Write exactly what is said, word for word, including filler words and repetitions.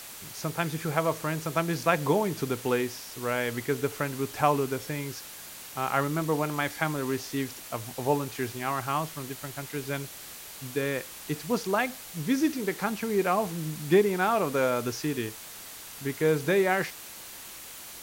sometimes if you have a friend, sometimes it's like going to the place, right? Because the friend will tell you the things. Uh, I remember when my family received uh, volunteers in our house from different countries, and the it was like visiting the country without getting out of the, the city, because they are